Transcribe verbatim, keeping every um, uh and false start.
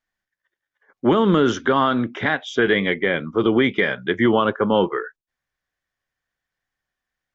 Wilma's gone cat-sitting again for the weekend if you want to come over.